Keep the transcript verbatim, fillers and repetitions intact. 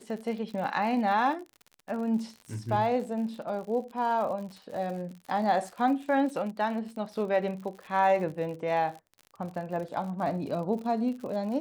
ist tatsächlich nur einer und zwei mhm. sind Europa und ähm, einer ist Conference und dann ist es noch so, wer den Pokal gewinnt, der kommt dann, glaube ich, auch nochmal in die Europa League, oder nicht?